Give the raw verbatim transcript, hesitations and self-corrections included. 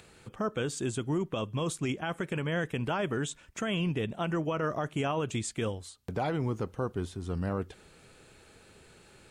The Purpose is a group of mostly African-American divers trained in underwater archaeology skills. Diving with a Purpose is a merit.